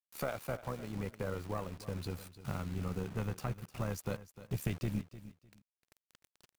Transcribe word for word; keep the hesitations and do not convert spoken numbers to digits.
Fair, fair point that you make there as well, in terms of, um, you know, they're, they're the type of players that if they didn't